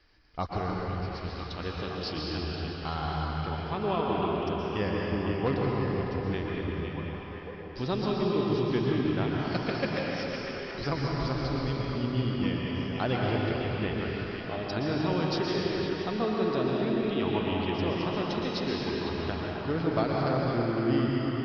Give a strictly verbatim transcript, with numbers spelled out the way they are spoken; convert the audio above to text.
아, 그래요? 잘했다는 뜻이 아, 좀 환호하고 있는 거죠? 예, 월드컵. 네. 부삼성님도 구속된 후입니다. 부삼성, 부삼성님 이미, 예, 안에 계셨죠? 네. 어, 작년 사월 칠일, 삼성전자는 일 분기 영업이익에서 사상 최대치를 기록합니다. 그래서 많은 사람들이